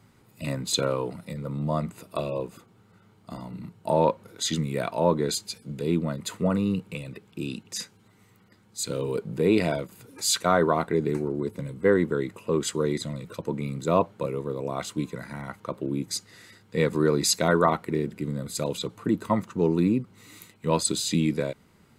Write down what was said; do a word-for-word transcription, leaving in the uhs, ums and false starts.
And so in the month of, um, all, excuse me, yeah, August, they went twenty and eight. So they have skyrocketed. They were within a very, very close race, only a couple games up, but over the last week and a half, couple weeks, they have really skyrocketed, giving themselves a pretty comfortable lead. You also see that